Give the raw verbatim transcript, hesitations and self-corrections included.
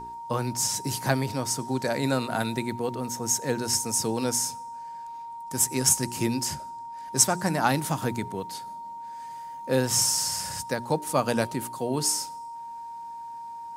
Und ich kann mich noch so gut erinnern an die Geburt unseres ältesten Sohnes, das erste Kind. Es war keine einfache Geburt. Es, der Kopf war relativ groß.